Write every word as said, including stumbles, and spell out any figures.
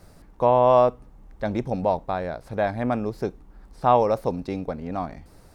ก็อย่างที่ผมบอกไปอ่ะแสดงให้มันรู้สึกเศร้าและสมจริงกว่านี้หน่อย